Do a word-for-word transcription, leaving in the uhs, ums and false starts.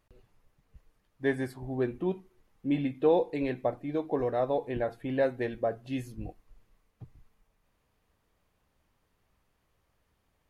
Desde su juventud militó en el Partido Colorado en las filas del vallismo.